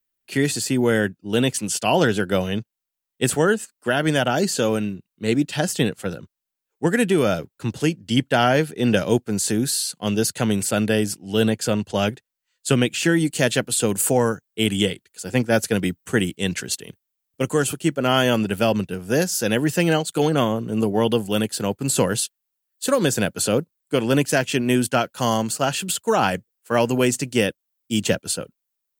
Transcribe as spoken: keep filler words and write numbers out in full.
curious to see where Linux installers are going, it's worth grabbing that I S O and maybe testing it for them. We're going to do a complete deep dive into OpenSUSE on this coming Sunday's Linux Unplugged, so make sure you catch episode four eighty-eight, because I think that's going to be pretty interesting. But of course, we'll keep an eye on the development of this and everything else going on in the world of Linux and open source, so don't miss an episode. Go to linuxactionnews.com slash subscribe for all the ways to get each episode.